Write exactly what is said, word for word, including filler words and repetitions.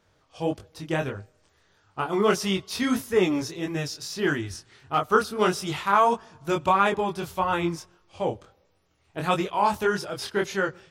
hope together. Uh, and we want to see two things in this series. Uh, first, we want to see how the Bible defines hope and how the authors of Scripture